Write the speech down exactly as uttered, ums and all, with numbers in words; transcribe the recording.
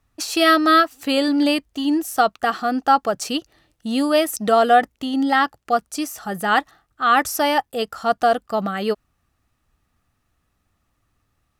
एसियामा, फिल्मले तिन सप्ताहन्तपछि US dollar तिन लाख पच्चिस हजार आठ सय एकहत्तर कमायो।